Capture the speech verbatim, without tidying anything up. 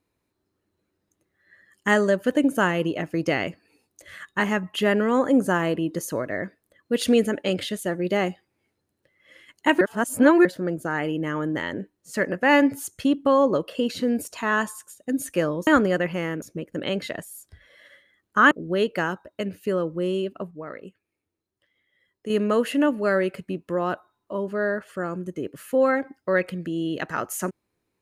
I live with anxiety every day. I have general anxiety disorder, which means I'm anxious every day. Every of us knows from anxiety now and then. Certain events, people, locations, tasks, and skills, on the other hand, make them anxious. I wake up and feel a wave of worry. The emotion of worry could be brought over from the day before, or it can be about something